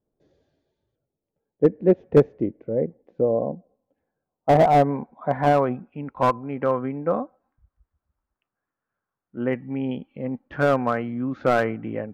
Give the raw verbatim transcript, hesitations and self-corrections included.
Let, let's test it, right? So I am I have an incognito window. Let me enter my user I D and